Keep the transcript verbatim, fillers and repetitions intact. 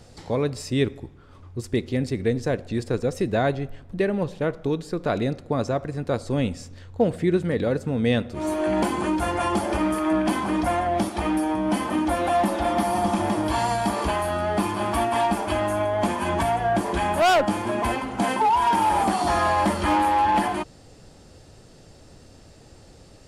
Escola de Circo. Os pequenos e grandes artistas da cidade puderam mostrar todo o seu talento com as apresentações. Confira os melhores momentos.